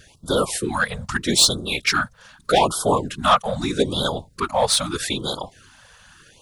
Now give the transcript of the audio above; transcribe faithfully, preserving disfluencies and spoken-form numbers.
Therefore, in producing nature, God formed not only the male, but also the female.